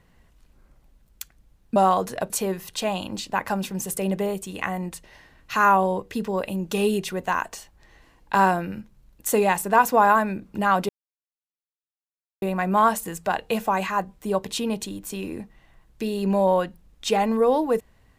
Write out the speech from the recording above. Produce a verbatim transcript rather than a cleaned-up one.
world of change that comes from sustainability and how people engage with that. Um, so yeah, so that's why I'm now doing my master's. But if I had the opportunity to be more general with